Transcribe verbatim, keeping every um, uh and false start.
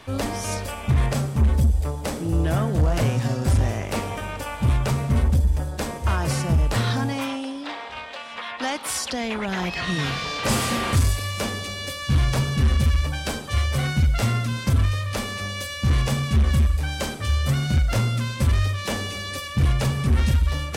No way, Jose. I said, honey, let's stay right here.